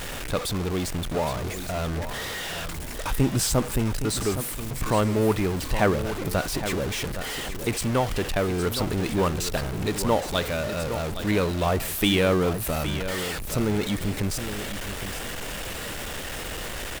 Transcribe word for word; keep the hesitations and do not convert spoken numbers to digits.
picked up some of the reasons why. Um, I think there's something to the sort of primordial terror of that situation. It's not a terror of something that you understand. It's not like a, a, a real life fear of um, something that you can consider.